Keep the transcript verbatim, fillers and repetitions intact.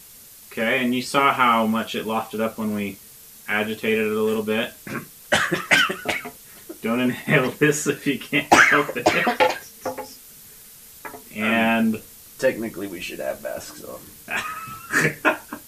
Okay, and you saw how much it lofted up when we agitated it a little bit. Don't inhale this if you can't help it. And... Um, technically we should have masks on.